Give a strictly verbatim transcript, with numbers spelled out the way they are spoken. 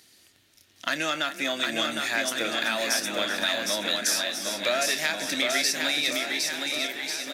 I know I'm not the only one who has those Alice in Wonderland moments, but it happened to me recently.